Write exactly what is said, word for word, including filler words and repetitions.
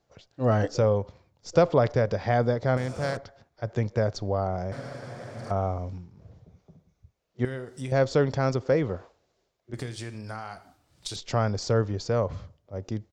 Right. So stuff like that, to have that kind of impact, I think that's why um, you're you have certain kinds of favor, because you're not just trying to serve yourself. Like you